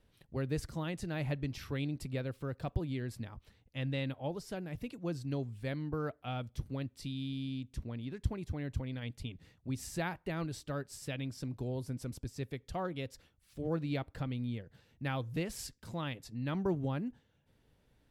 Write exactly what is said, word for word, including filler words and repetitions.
where this client and I had been training together for a couple years now. And then all of a sudden, I think it was November of twenty twenty, either twenty twenty or twenty nineteen, we sat down to start setting some goals and some specific targets for the upcoming year. Now, this client, number one,